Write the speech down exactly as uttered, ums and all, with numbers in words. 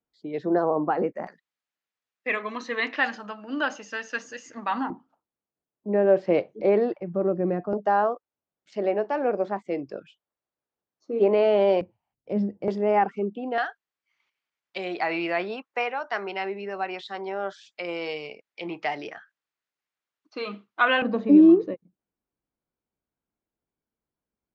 Sí, es una bomba, literal. Pero, ¿cómo se mezclan esos dos mundos? Si eso eso es es vamos. No lo sé. Él, eh, por lo que me ha contado, se le notan los dos acentos. Sí. Tiene es es de Argentina, eh, ha vivido allí, pero también ha vivido varios años, eh, en Italia. Sí, habla los dos idiomas, Y sí.